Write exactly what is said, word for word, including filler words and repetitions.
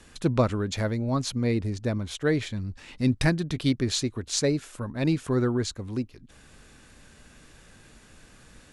Mister Butteridge, having once made his demonstration, intended to keep his secret safe from any further risk of leakage.